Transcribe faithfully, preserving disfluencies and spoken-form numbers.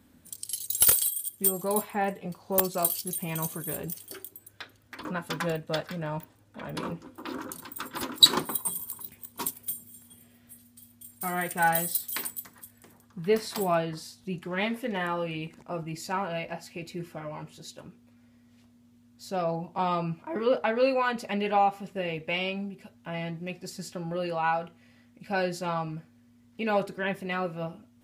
we will go ahead and close up the panel for good. Not for good, but you know what I mean. Alright guys, this was the grand finale of the Silent Night S K two firearm system. So, um, I really, I really wanted to end it off with a bang and make the system really loud because, um, you know, it's the grand finale of a